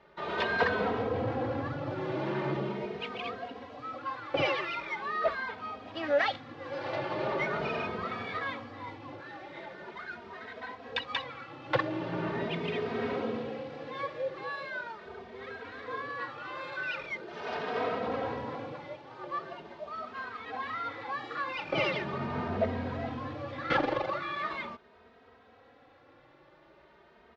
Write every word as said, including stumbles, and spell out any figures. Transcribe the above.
You're right.